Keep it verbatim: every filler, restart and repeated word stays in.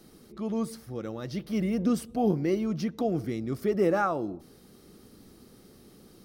veículos foram adquiridos por meio de convênio federal.